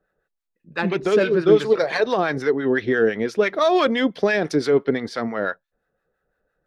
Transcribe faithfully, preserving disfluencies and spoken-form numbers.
That but those, were, those were the headlines that we were hearing. It's like, oh, a new plant is opening somewhere.